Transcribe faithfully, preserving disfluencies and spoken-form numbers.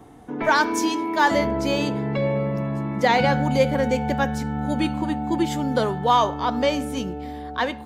প্রাচীন কালের যে জায়গাগুলো এখানে দেখতে পাচ্ছি, খুবই খুবই খুবই সুন্দর। Wow, amazing. আমি